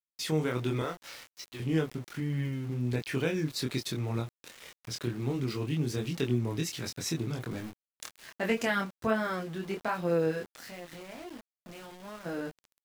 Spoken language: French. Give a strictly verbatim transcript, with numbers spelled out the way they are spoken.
vers demain, c'est devenu un peu plus naturel ce questionnement-là. Parce que le monde d'aujourd'hui nous invite à nous demander ce qui va se passer demain quand même. Avec un point de départ euh, très réel, néanmoins euh,